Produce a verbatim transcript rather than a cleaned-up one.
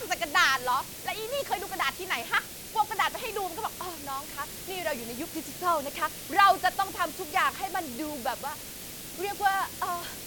แต่กระดาษเหรอและอีนี่เคยดูกระดาษที่ไหนฮะพวกกระดาษไปให้ดูมันก็บอกอ๋อน้องคะนี่เราอยู่ในยุคดิจิทัลนะคะเราจะต้องทำทุกอย่างให้มันดูแบบว่าเรียกว่าเออ